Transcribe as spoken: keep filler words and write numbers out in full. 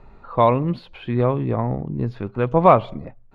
Holmes przyjął ją niezwykle poważnie.